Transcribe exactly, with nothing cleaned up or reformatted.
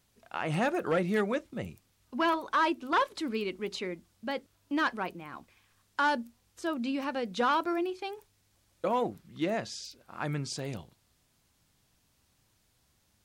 I have it right here with me. Well, I'd love to read it, Richard, but not right now. Uh, so do you have a job or anything? Oh, yes. I'm in sales.